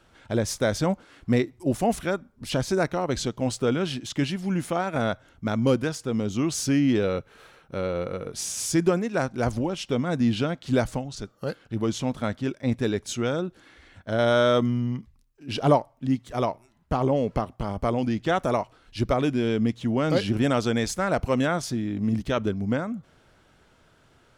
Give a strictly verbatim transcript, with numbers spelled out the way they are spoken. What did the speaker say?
à la citation. Mais au fond, Fred, je suis assez d'accord avec ce constat-là. J'ai, ce que j'ai voulu faire à ma modeste mesure, c'est, euh, euh, c'est donner la, la voix justement à des gens qui la font, cette ouais. révolution tranquille intellectuelle. Euh, alors, les, alors, parlons, par, par, parlons des quatre. Alors, j'ai parlé de McEwen, ouais. j'y reviens dans un instant. La première, c'est Melika Abdelmoumen.